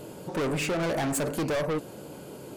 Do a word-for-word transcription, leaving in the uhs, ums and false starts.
Provisional answer কি দেওয়া হয়েছে?